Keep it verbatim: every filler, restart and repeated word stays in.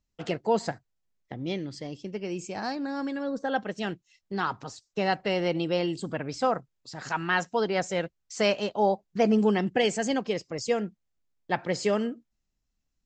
cualquier cosa. También, o sea, hay gente que dice, ay, no, a mí no me gusta la presión. No, pues quédate de nivel supervisor. O sea, jamás podría ser C E O de ninguna empresa si no quieres presión. La presión